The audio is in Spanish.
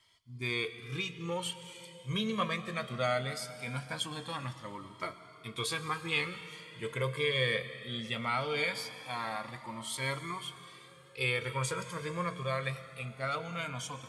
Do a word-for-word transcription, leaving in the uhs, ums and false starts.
de ritmos mínimamente naturales que no están sujetos a nuestra voluntad. Entonces, más bien, yo creo que el llamado es a reconocernos, eh, reconocer nuestros ritmos naturales en cada uno de nosotros,